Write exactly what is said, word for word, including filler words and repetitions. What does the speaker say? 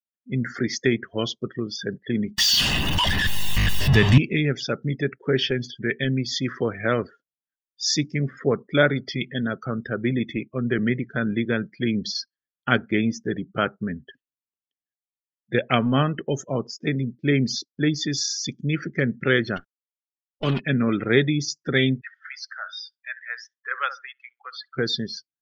in Free State hospitals and clinics. The D A have submitted questions to the M E C for Health, seeking for clarity and accountability on the medical legal claims against the department. The amount of outstanding claims places significant pressure on an already strained fiscus and has devastating consequences